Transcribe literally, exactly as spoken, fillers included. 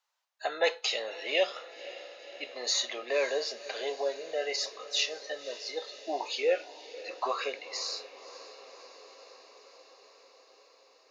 Amakken diɣ i d-nesluли arraz n tɣiwalin ara yesqedcen tamaziɣt ugar deg wakal-is.